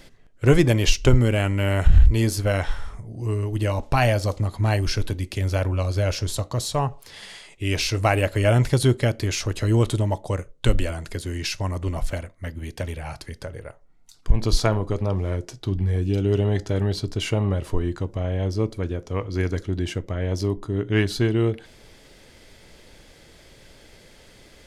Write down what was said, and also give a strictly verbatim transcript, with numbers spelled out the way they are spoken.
Röviden és tömören nézve, ugye a pályázatnak május ötödikén zárul le az első szakasza, és várják a jelentkezőket, és hogyha jól tudom, akkor több jelentkező is van a Dunafer megvételire, átvételére. Pontos számokat nem lehet tudni egyelőre még természetesen, mert folyik a pályázat, vagy hát az érdeklődés a pályázók részéről.